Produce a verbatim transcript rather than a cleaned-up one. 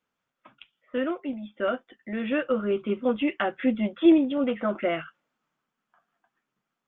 Selon Ubisoft, le jeu aurait été vendu à plus de dix millions d'exemplaires.